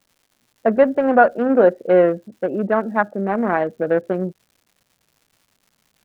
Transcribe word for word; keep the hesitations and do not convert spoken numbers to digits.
A good thing about English is that you don't have to memorize whether things